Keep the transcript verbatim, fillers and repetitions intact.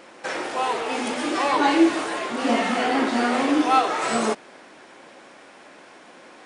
In the fifth place, we have Hannah Jones.